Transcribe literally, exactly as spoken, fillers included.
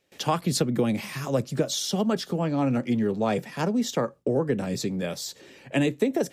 talking to somebody going, how, like, you got so much going on in, our, in your life. How do we start organizing this? And I think that's